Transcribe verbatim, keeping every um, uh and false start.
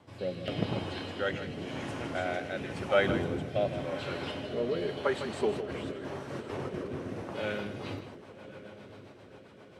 from Dragon, uh, and it's available as part of our service. Well, we're basically Salisbury. Um,